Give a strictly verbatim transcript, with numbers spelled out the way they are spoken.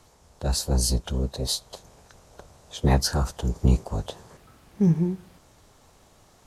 das, was sie tut, ist schmerzhaft und nicht gut. Mhm.